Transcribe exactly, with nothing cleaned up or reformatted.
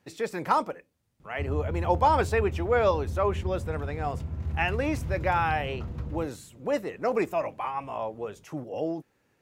It's just incompetent, right? Who, I mean, Obama, say what you will, is socialist and everything else. At least the guy was with it. Nobody thought Obama was too old.